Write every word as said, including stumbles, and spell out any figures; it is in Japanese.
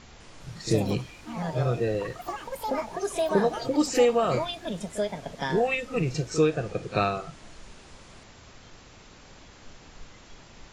普通に。なので、この構成は、この構成は、どういう風に着想を得たのかとか、どういう風に着想を得たのかとか、